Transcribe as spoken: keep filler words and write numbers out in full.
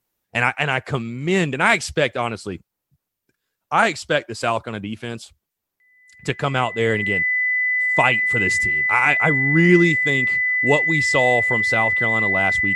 And I and I commend, and I expect, honestly, I expect the South Carolina defense to come out there and, again, fight for this team. I, I really think what we saw from South Carolina last week